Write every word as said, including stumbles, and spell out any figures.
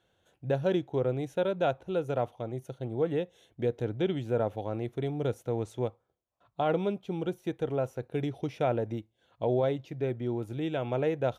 د هرې کورنۍ سره د اتلس زره افغانۍ څخه نیولې بیا تر درویشت زره افغانۍ پورې مرسته وسوه. اړمن چې مرستې ترلاسه کړي خوشحاله دي او وایي چې د بېوزلۍ له امله یې د